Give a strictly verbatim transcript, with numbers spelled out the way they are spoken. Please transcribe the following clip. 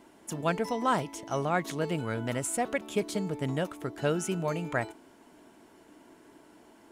It's a wonderful light, a large living room, and a separate kitchen with a nook for cozy morning breakfast.